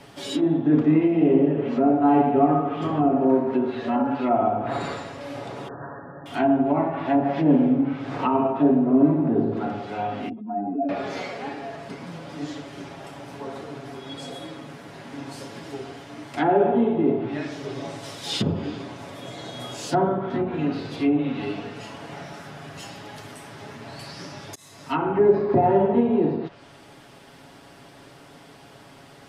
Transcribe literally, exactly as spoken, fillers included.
Since the day when I don't know about this mantra, and what happened after knowing this mantra in my life. Every day, something is changing. Understanding is